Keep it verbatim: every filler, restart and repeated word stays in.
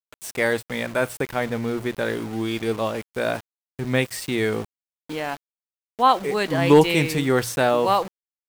scares me, and that's the kind of movie that I really like. That it makes you. Yeah. What would I do? Look into yourself. What